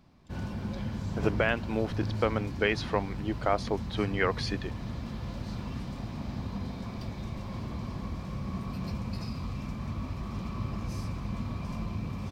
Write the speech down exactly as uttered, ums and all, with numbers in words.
The band moved its permanent base from Newcastle to New York City.